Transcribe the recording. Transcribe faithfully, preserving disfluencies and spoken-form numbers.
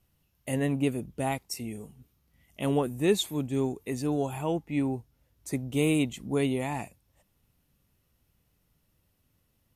and then give it back to you. And what this will do is it will help you to gauge where you're at.